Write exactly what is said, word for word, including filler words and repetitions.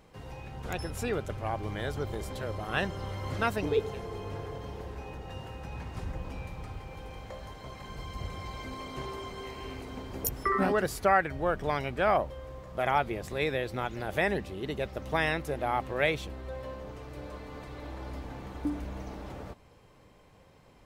I can see what the problem is with this turbine. Nothing we can... Right. I would have started work long ago, but obviously there's not enough energy to get the plant into operation.